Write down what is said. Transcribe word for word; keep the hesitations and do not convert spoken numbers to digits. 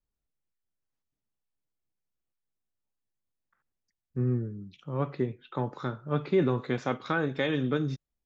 Hmm, OK, je comprends. OK, donc euh, ça prend quand même une bonne discipline